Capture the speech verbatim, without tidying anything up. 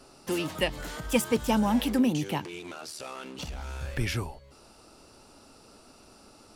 Ti aspettiamo anche domenica. Peugeot.